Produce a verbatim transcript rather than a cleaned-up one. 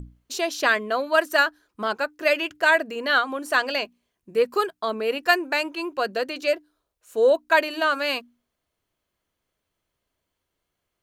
एकशे श्याण्णव वर्सा म्हाका क्रेडिट कार्ड दिना म्हूण सांगलें देखून अमेरिकन बँकिंग पद्दतीचेर फोग काडिल्लो हांवें.